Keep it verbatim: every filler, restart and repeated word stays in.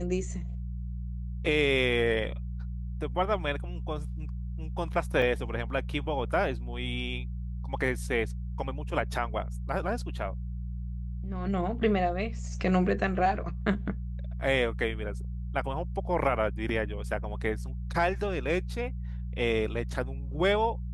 Dice. Eh, te puedo poner como un, con- un- un contraste de eso. Por ejemplo, aquí en Bogotá es muy, como que se es- come mucho la changua. ¿La, la has escuchado? No, no, primera vez. Qué nombre tan raro. Eh, ok, mira, es- la comida es un poco rara, diría yo. O sea, como que es un caldo de leche, eh, le echan un huevo